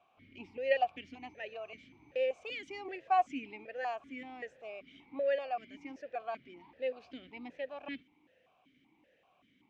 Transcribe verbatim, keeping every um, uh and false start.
influir a las personas mayores. Eh, sí, ha sido muy fácil, en verdad, ha sido este, muy buena la votación, súper rápida. Me gustó, demasiado rápido.